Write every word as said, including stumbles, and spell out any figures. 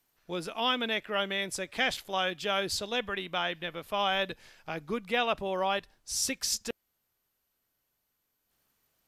was I'm a Necromancer, Cash Flow Joe, Celebrity Babe Never Fired, a Good Gallop, all right, sixteen.